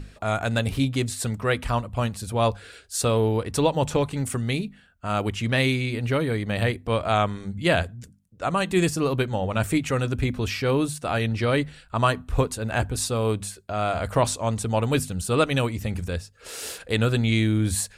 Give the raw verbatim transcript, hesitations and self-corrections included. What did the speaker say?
Uh, and then he gives some great counterpoints as well. So it's a lot more talking from me, uh, which you may enjoy or you may hate. But um, yeah, I might do this a little bit more. When I feature on other people's shows that I enjoy, I might put an episode uh, across onto Modern Wisdom. So let me know what you think of this. In other news,